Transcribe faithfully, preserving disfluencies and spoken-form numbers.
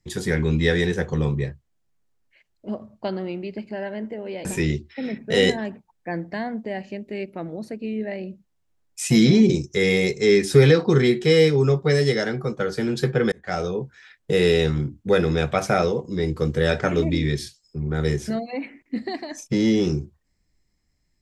mucho si algún día vienes a Colombia. Oh, cuando me invites, claramente voy a ir. Sí. Me Eh, suena a cantante, a gente famosa que vive ahí, ¿o no? Sí, eh, eh, suele ocurrir que uno puede llegar a encontrarse en un supermercado. eh, bueno, me ha pasado, me encontré a Carlos Vives una vez. No es. Sí,